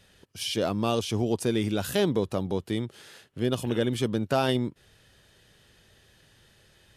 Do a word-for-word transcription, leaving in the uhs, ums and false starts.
שאמר שהוא רוצה להילחם באותם בוטים, ואנחנו מגלים שבינתיים